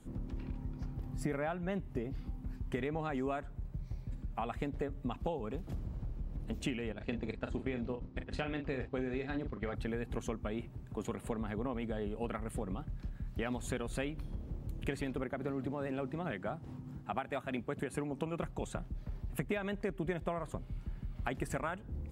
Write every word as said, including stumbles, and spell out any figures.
Si realmente queremos ayudar a la gente más pobre en Chile y a la gente que está sufriendo, especialmente después de diez años, porque Bachelet destrozó el país con sus reformas económicas y otras reformas, llevamos cero coma seis crecimiento per cápita en, el último, en la última década, aparte de bajar impuestos y hacer un montón de otras cosas. Efectivamente, tú tienes toda la razón. Hay que cerrar